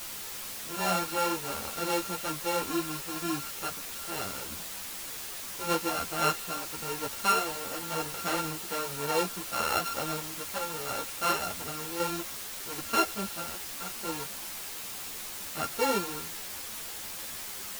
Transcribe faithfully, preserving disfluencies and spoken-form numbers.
Very, very well. And they take them very easy to leave at the time. Because you're at the workshop, because you're tired, and then trying to go away too fast, and then you're telling you like fast, and then you leave with the person fast, after you start doing